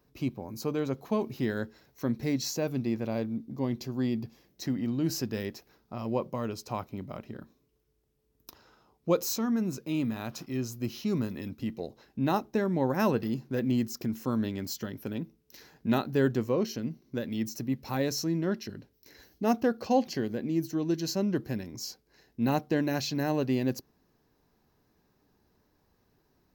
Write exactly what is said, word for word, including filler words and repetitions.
people. And so there's a quote here from page seventy that I'm going to read to elucidate uh, what Barth is talking about here. What sermons aim at is the human in people, not their morality that needs confirming and strengthening, not their devotion that needs to be piously nurtured, not their culture that needs religious underpinnings, not their nationality and its